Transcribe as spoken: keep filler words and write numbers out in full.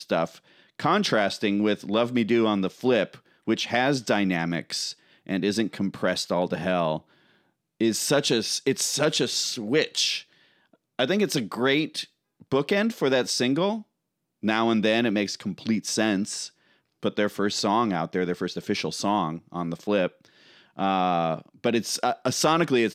stuff, contrasting with Love Me Do on the Flip, which has dynamics and isn't compressed all to hell, is such a, it's such a switch. I think it's a great bookend for that single. Now and then it makes complete sense. Put their first song out there, their first official song on the Flip. Uh, but it's uh, sonically, it's